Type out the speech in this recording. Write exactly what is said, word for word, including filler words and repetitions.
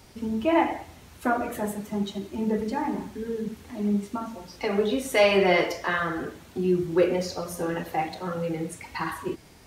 you can get from excessive tension in the vagina mm. and in these muscles. And would you say that um, you've witnessed also an effect on women's capacity